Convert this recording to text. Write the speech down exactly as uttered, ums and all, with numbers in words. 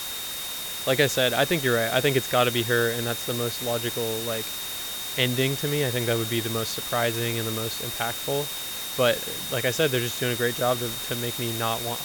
like I said, I think you're right. I think it's got to be her, and that's the most logical, like, ending to me. I think that would be the most surprising and the most impactful. But like I said, they're just doing a great job to, to make me not want